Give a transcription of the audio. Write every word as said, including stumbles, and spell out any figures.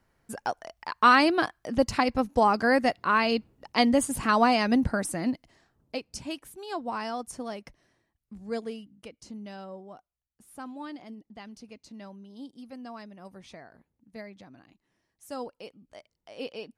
I'm the type of blogger that I, and this is how I am in person. It takes me a while to like really get to know someone and them to get to know me, even though I'm an oversharer, very Gemini. So it, it, it